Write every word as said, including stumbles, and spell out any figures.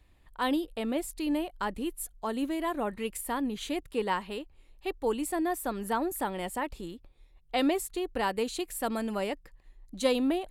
आणि एमएसटीने आधीच ऑलिव्हेरा रॉड्रिग्सचा निषेध केला आहे हे पोलिसांना समजावून सांगण्यासाठी एमएसटी प्रादेशिक समन्वयक जैमे